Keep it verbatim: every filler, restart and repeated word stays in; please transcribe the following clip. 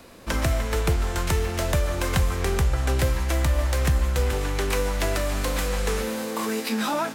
Quaking heart